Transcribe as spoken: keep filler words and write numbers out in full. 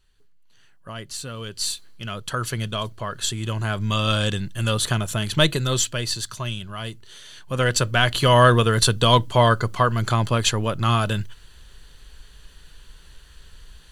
right? So it's, you know, turfing a dog park so you don't have mud and, and those kind of things, making those spaces clean, right? Whether it's a backyard, whether it's a dog park, apartment complex, or whatnot. And